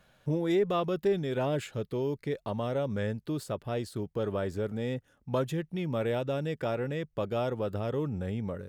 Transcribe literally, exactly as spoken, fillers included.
હું એ બાબતે નિરાશ હતો કે અમારા મહેનતુ સફાઈ સુપરવાઇઝરને બજેટની મર્યાદાને કારણે પગાર વધારો નહીં મળે.